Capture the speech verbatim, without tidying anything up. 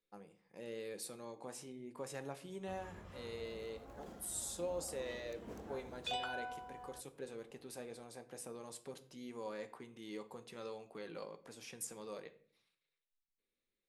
Eh, sono quasi, quasi alla fine e non so se puoi immaginare che percorso ho preso perché tu sai che sono sempre stato uno sportivo e quindi ho continuato con quello, ho preso scienze motorie.